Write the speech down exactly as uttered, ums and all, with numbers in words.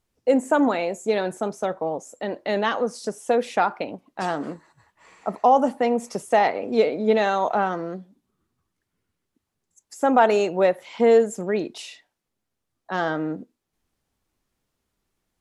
in some ways, you know, in some circles. And, and that was just so shocking. Um, of all the things to say, you, you know, um, somebody with his reach, um,